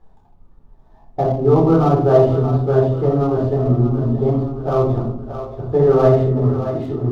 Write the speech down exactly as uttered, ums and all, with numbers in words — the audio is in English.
At the organisation's first General Assembly against Belgium, the Federation was officially